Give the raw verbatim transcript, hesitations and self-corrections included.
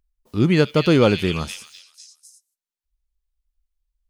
海だったと言われています。